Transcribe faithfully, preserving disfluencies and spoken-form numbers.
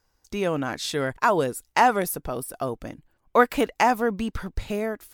Still not sure I was ever supposed to open or could ever be prepared